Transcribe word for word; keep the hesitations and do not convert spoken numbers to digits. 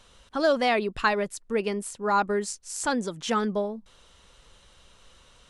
Hello there, you pirates, brigands, robbers, sons of John Bull.